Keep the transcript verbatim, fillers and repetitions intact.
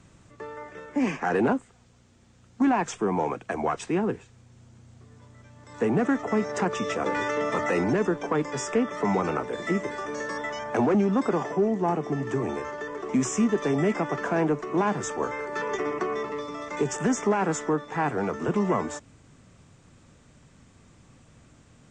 Had enough? Relax for a moment and watch the others. They never quite touch each other, but they never quite escape from one another either. And when you look at a whole lot of them doing it, you see that they make up a kind of lattice work. It's this lattice work pattern of little lumps